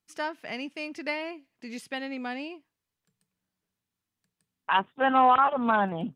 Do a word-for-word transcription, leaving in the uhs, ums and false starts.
stuff? Anything today? Did you spend any money? I spent a lot of money.